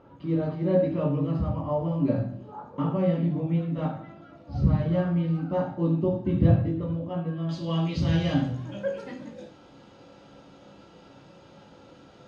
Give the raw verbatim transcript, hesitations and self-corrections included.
kira-kira dikabulkan sama Allah enggak? Apa yang ibu minta? Saya minta untuk tidak ditemukan dengan suami saya.